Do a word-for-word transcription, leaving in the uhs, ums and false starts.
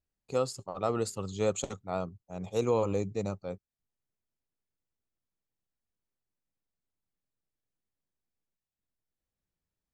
يا اسطى في العاب الاستراتيجيه بشكل عام يعني حلوه ولا ايه الدنيا بتاعتها؟